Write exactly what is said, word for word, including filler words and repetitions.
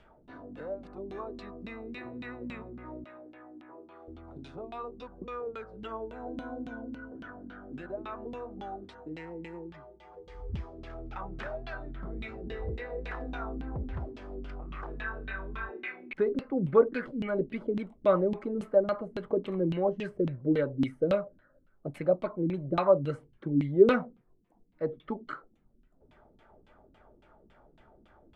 Don't know what to do. All of the birds know that I'm almost there. I'm Тъй като обърках и налепих едни панелки на стената, след което не може да се боядиса, а сега пък не ми дава да строя. Ето тук.